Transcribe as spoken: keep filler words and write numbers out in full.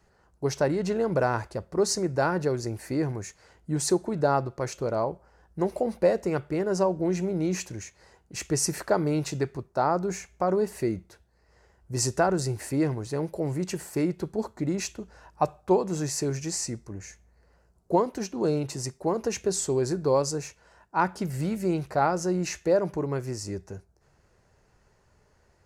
Gostaria de lembrar que a proximidade aos enfermos e o seu cuidado pastoral não competem apenas a alguns ministros, especificamente deputados para o efeito. Visitar os enfermos é um convite feito por Cristo a todos os seus discípulos. Quantos doentes e quantas pessoas idosas há que vivem em casa e esperam por uma visita?